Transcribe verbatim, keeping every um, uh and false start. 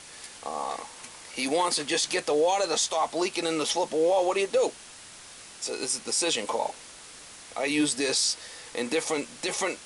Uh, he wants to just get the water to stop leaking in the slip of wall. What do you do? It's a, it's a decision call. I use this in different different